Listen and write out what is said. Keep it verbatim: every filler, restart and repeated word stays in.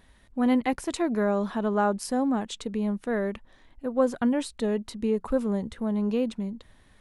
When an Exeter girl had allowed so much to be inferred, it was understood to be equivalent to an engagement.